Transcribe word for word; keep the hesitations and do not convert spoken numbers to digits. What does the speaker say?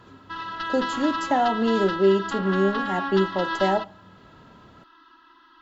Could you tell me the way to New Happy Hotel?